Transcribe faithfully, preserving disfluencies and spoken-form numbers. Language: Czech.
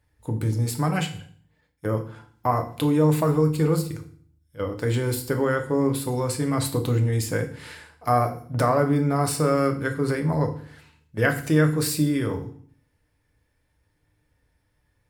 jako business manažer. Jo? A to udělal fakt velký rozdíl. Jo? Takže s tebou jako souhlasím a stotožňuji se. A dále by nás jako zajímalo, jak ty jako C E O